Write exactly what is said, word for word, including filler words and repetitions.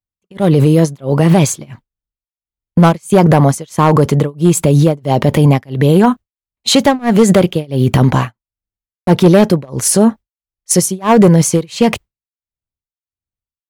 ir Olivijos draugą Veslį. Nors siekdamos išsaugoti draugystę jiedvi apie tai nekalbėjo, ši tema vis dar kėlė įtampą. Pakylėtų balsu, susijaudinusi ir šiek